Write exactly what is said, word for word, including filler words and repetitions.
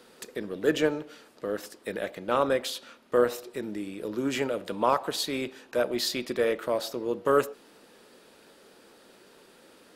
in religion, birthed in economics, birthed in the illusion of democracy that we see today across the world, birthed